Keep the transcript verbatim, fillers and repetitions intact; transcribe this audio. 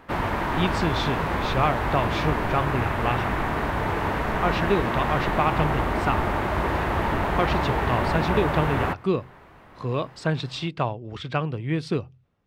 依次是十二到十五章的亚伯拉罕，二十六到二十八章的以撒，二十九到三十六章的雅各和三十七到五十章的约瑟。